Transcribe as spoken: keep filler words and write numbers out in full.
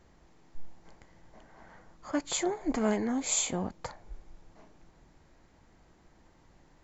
хочу двойной счет